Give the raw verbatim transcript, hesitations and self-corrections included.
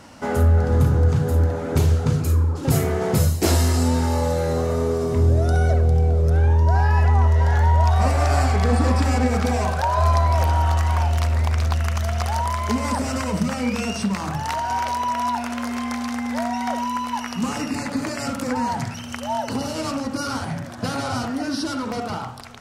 毎回これやるとね、声が持たない。だからミュージシャンの方